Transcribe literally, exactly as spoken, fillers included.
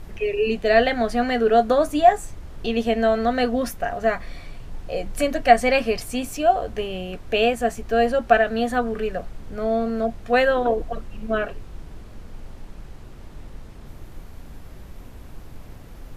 Que literal la emoción me duró dos días y dije, no, no me gusta. O sea, eh, siento que hacer ejercicio de pesas y todo eso para mí es aburrido. No, no puedo continuar.